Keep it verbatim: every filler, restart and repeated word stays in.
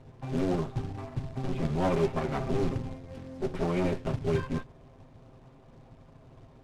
Lua, onde mora o vagabundo, o poeta foi